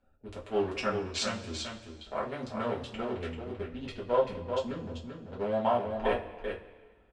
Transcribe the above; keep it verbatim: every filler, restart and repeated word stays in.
with a full return of the senses. Our young knows told him he would eat above him was numerous, numerous, the warm out of pit, pit.